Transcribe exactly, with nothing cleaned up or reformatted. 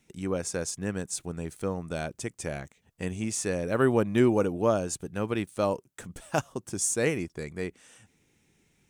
U S S Nimitz when they filmed that Tic Tac. And he said everyone knew what it was, but nobody felt compelled to say anything. They